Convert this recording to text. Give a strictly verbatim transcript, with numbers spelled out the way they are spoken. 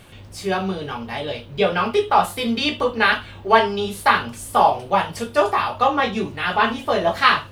เชื่อมือน้องได้เลยเดี๋ยวน้องติดต่อซินดี้ปุ๊บนะวันนี้สั่งสองวันชุดเจ้าสาวก็มาอยู่หน้าบ้านพี่เฟิร์นแล้วค่ะ